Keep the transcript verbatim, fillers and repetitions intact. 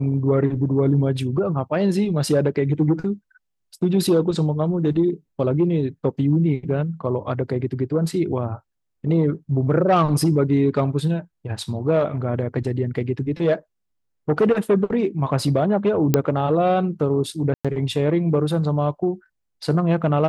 dua ribu dua puluh lima juga ngapain sih masih ada kayak gitu-gitu. Setuju sih aku sama kamu. Jadi apalagi nih topi uni kan, kalau ada kayak gitu-gituan sih, wah ini bumerang sih bagi kampusnya. Ya semoga nggak ada kejadian kayak gitu-gitu ya. Oke deh Febri, makasih banyak ya udah kenalan, terus udah sharing-sharing barusan sama aku. Senang ya kenalan